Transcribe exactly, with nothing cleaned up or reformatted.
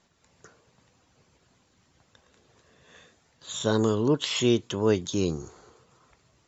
самый лучший твой день